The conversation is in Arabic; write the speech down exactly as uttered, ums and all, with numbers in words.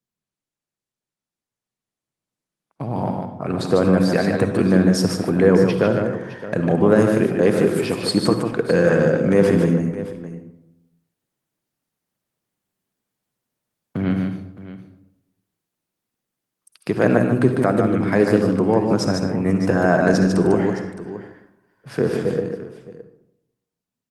اه، على المستوى النفسي. يعني انت بتقول ان انا لسه في كليه وبشتغل، الموضوع ده هيفرق هيفرق في شخصيتك آه مية في المية. مم. كفايه انك ممكن تتعلم من حاجه زي الانضباط مثلا، ان انت لازم تروح في, في